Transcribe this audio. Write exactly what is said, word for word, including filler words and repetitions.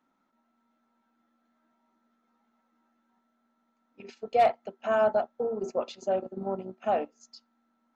You forget the power that always watches over the Morning Post.